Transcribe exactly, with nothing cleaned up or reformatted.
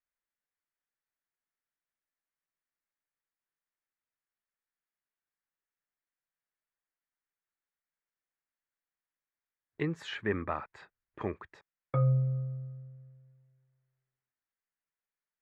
Ins Schwimmbad. Punkt.